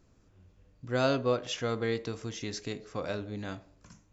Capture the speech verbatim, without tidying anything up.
Brielle bought Strawberry Tofu Cheesecake For Alwina